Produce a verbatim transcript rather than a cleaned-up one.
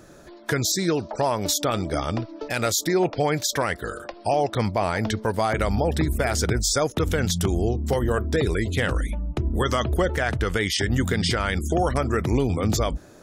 concealed prong stun gun, and a steel point striker, all combined to provide a multifaceted self-defense tool for your daily carry. With a quick activation, you can shine four hundred lumens of